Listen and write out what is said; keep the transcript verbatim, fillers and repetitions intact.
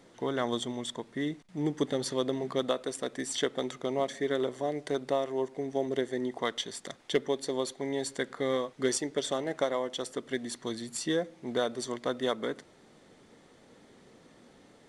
Le-am văzut mulți copii. Nu putem să vă dăm încă date statistice pentru că nu ar fi relevante, dar oricum vom reveni cu acestea. Ce pot să vă spun este că găsim persoane care au această predispoziție de a dezvolta diabet.